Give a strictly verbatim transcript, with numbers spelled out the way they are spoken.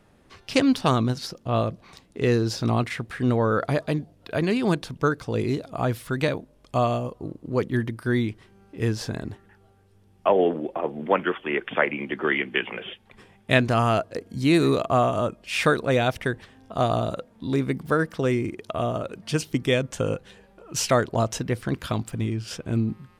Kim Thomas uh, is an entrepreneur. I, I I know you went to Berkeley. I forget uh, what your degree is in. Oh, a wonderfully exciting degree in business. And uh, you, uh, shortly after uh, leaving Berkeley, uh, just began to start lots of different companies and